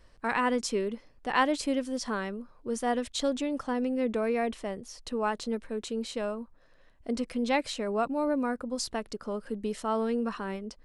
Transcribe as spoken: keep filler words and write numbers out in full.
Our attitude, the attitude of the time, was that of children climbing their dooryard fence to watch an approaching show, and to conjecture what more remarkable spectacle could be following behind